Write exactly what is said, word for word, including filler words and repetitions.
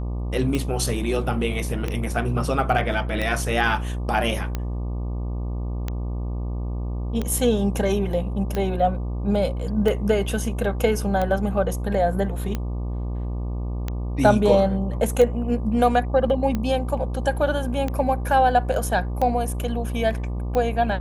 él mismo se hirió también en esa misma zona para que la pelea sea pareja. Sí, increíble, increíble. Me, de, de hecho, sí creo que es una de las mejores peleas de Luffy. Sí, también, correcto. Es que no me acuerdo muy bien cómo, ¿tú te acuerdas bien cómo acaba la pelea? O sea, ¿cómo es que Luffy puede ganar?